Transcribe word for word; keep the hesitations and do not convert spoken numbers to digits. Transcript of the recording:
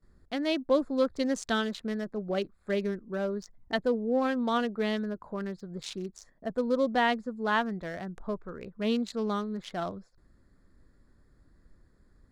And they both looked in astonishment at the white, fragrant rose, at the worn monogram in the corners of the sheets, at the little bags of lavender and potpourri ranged along the shelves.